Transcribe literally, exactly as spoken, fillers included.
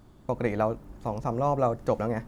ปกติเราสองสามรอบเราจบแล้วไง